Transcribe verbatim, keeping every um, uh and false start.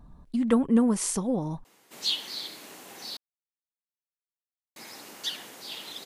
You don't know a soul.